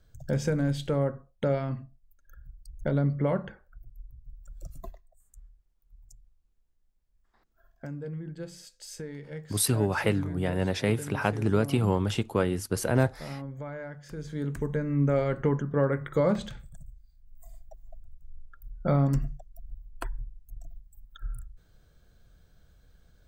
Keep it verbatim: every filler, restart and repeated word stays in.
sns dot uh, lmplot, بصي هو حلو يعني انا شايف لحد دلوقتي هو ماشي كويس، بس انا uh, y axis we'll put in the total product cost. um,